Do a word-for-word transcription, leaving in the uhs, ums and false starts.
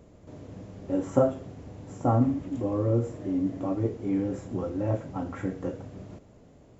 as such some borrowers in public areas were left untreated